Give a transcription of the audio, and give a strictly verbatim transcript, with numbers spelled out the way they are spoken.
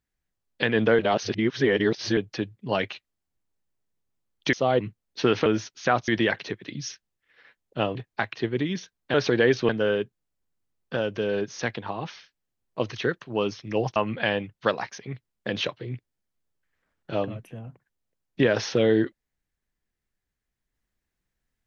and in the Audacity of the editor to, to like decide. So the first south through the activities, um, activities. And also days when the uh, the second half of the trip was north um and relaxing and shopping. Um, gotcha. Yeah. So